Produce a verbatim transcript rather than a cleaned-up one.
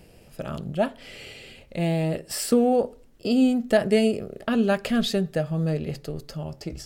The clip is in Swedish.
för andra. Eh, så inte, det är, alla kanske inte har möjlighet att ta till